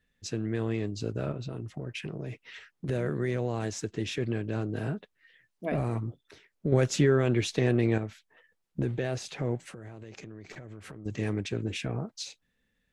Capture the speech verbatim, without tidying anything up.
and millions of those, unfortunately, that realize that they shouldn't have done that. Right. Um, what's your understanding of the best hope for how they can recover from the damage of the shots?